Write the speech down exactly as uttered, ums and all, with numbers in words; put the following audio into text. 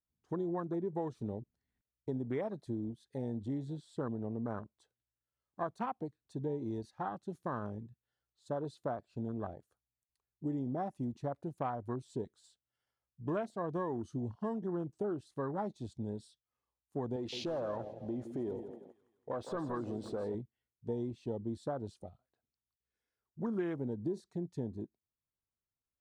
twenty-one day devotional in the Beatitudes and Jesus' Sermon on the Mount. Our topic today is how to find satisfaction in life. Reading Matthew chapter five, verse six. Blessed are those who hunger and thirst for righteousness, for they shall be filled. Or some versions say, they shall be satisfied. We live in a discontented